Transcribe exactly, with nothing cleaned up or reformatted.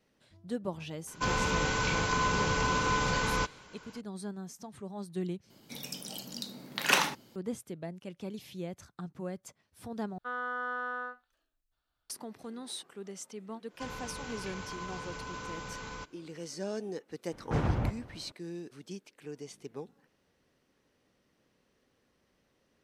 de Borges. Écoutez dans un instant Florence Delay. Claude Esteban, qu'elle qualifie être un poète fondamental. Lorsqu'on prononce Claude Esteban, de quelle façon résonne-t-il dans votre tête ? Il résonne peut-être ambigu puisque vous dites Claude Esteban.